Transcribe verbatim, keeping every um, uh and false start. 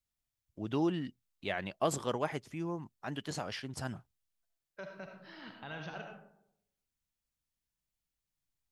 ودول يعني اصغر واحد فيهم عنده تسعة وعشرين سنة. انا مش عارف.